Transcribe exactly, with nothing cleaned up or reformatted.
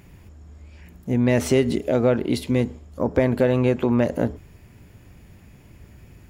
ये मैसेज अगर इसमें ओपन करेंगे तो मैं